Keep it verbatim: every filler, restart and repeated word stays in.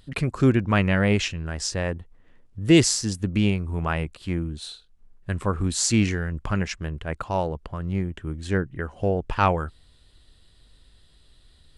concluded my narration, I said, "This is the being whom I accuse, and for whose seizure and punishment I call upon you to exert your whole power."